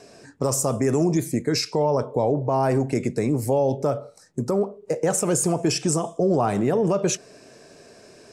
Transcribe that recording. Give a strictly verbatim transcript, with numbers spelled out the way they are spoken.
para saber onde fica a escola, qual o bairro, o que, que tem em volta. Então, essa vai ser uma pesquisa online. E ela não vai pesquisar